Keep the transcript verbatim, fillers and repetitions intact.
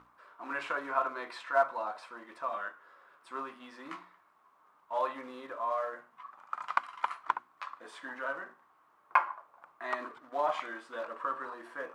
I'm going to show you how to make strap locks for your guitar. It's really easy. All you need are a screwdriver and washers that appropriately fit